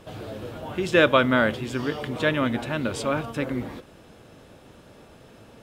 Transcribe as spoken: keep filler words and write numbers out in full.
He's there by merit. He's a genuine contender, so I have to take him